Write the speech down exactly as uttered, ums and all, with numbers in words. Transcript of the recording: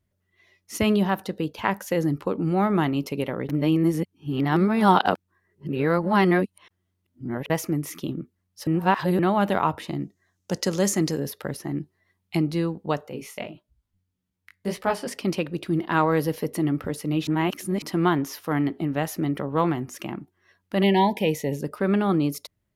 saying you have to pay taxes and put more money to get a return is a investment scheme. So no other option but to listen to this person and do what they say. This process can take between hours if it's an impersonation, to months for an investment or romance scam. But in all cases, the criminal needs